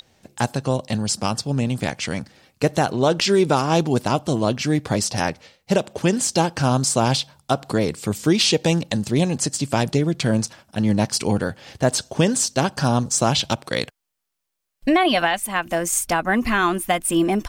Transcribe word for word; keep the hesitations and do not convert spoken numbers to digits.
ethical, and responsible manufacturing. Get that luxury vibe without the luxury price tag. Hit up quince.com slash upgrade for free shipping and three sixty-five day returns on your next order. That's quince.com slash upgrade. Many of us have those stubborn pounds that seem impossible